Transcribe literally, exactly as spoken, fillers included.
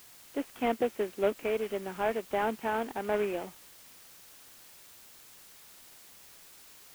This campus is located in the heart of downtown Amarillo.